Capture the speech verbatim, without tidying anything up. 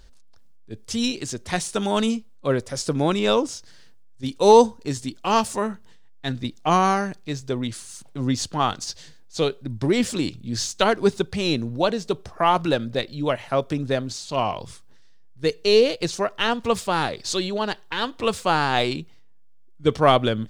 The T is a testimony or the testimonials. The O is the offer. And the R is the ref- response. So briefly, you start with the pain. What is the problem that you are helping them solve? The A is for amplify. So you want to amplify the problem.